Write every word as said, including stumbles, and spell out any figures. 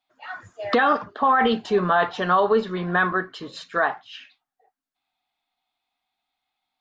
Don't party too much and always remember to stretch.